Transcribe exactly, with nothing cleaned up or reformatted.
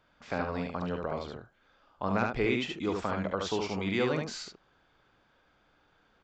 Family on your browser. On that page, you'll find our social media links.